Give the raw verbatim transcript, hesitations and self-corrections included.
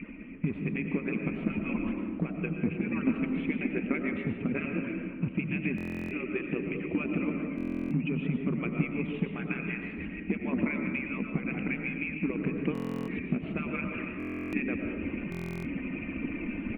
Es el eco del pasado, cuando empezaron las secciones de radio separadas a finales del dos mil cuatro, cuyos informativos semanales hemos reunido para revivir lo que entonces pasaba en la